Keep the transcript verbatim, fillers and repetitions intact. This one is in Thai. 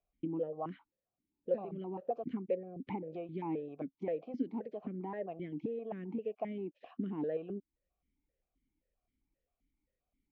ติมูลวัตโรตีมูลวัตก็จะทำเป็นแผ่นใหญ่ๆแบบใหญ่ที่สุดเท่าที่จะทำได้เหมือนอย่างที่ร้านที่ใกล้ๆมหาลัยลูก